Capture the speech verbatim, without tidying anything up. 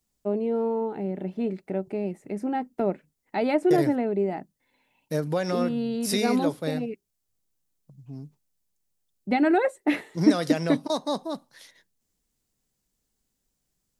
Antonio eh, Regil, creo que es, es un actor, allá es una Eh, celebridad. eh, bueno, Y sí, lo digamos fue. que Ujú. ya no lo es. No, ya no.